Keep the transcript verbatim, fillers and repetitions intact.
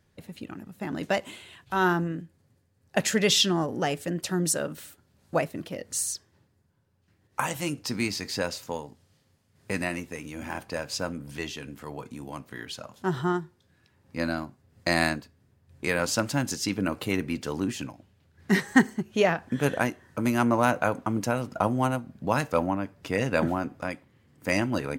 if, if you don't have a family, but um, a traditional life in terms of wife and kids? I think to be successful in anything, you have to have some vision for what you want for yourself. Uh-huh. You know? And, you know, sometimes it's even okay to be delusional. Yeah. But I, I mean, I'm allowed, I, I'm entitled, I want a wife, I want a kid, I want, like, family. Like,